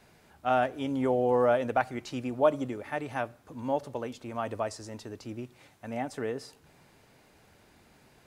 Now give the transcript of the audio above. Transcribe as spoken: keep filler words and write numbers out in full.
uh, in, your, uh, in the back of your T V, what do you do? How do you have multiple H D M I devices into the T V? And the answer is